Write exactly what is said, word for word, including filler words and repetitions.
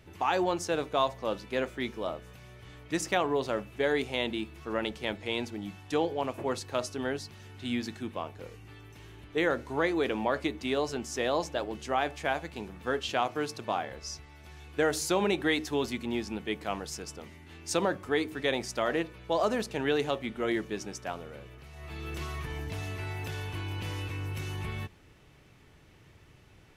Buy one set of golf clubs, get a free glove. Discount rules are very handy for running campaigns when you don't want to force customers to use a coupon code. They are a great way to market deals and sales that will drive traffic and convert shoppers to buyers. There are so many great tools you can use in the BigCommerce system. Some are great for getting started, while others can really help you grow your business down the road.